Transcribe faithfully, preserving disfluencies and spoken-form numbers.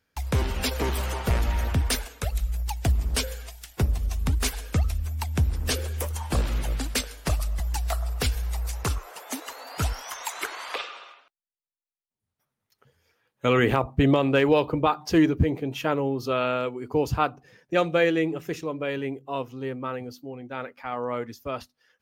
Hello, happy Monday. Welcome back to the Pink Un Channels. Uh, we, of course, had the unveiling, official unveiling of Liam Manning this morning down at Carrow Road, his first